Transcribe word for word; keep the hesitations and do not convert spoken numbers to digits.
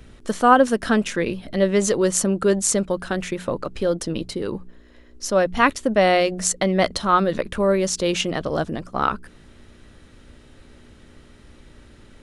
The thought of the country and a visit with some good, simple country folk appealed to me, too. So I packed the bags and met Tom at Victoria Station at eleven o'clock.